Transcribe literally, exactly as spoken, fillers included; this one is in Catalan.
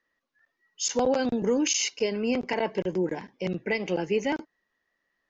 Suau engruix que en mi encara perdura, em prenc la vida